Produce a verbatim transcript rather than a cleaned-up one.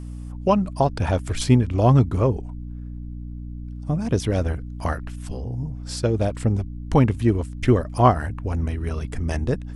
One ought to have foreseen it long ago. Well, that is rather artful, so that from the point of view of pure art one may really commend it.